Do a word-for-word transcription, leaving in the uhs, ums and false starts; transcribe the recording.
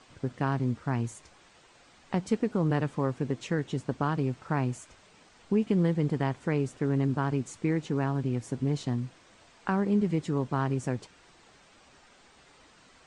with God in Christ. A typical metaphor for the church is the body of Christ. We can live into that phrase through an embodied spirituality of submission. Our individual bodies are t-